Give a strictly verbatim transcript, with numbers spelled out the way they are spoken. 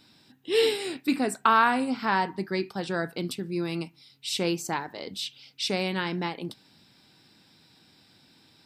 because I had the great pleasure of interviewing Shay Savage. Shay and I met in